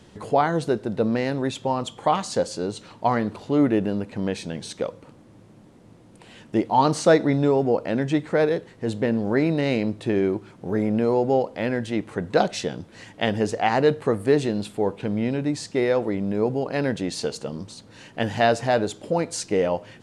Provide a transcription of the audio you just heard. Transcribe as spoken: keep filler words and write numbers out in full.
requires that the demand response processes are included in the commissioning scope. The on-site renewable energy credit has been renamed to renewable energy production and has added provisions for community scale renewable energy systems and has had its point scale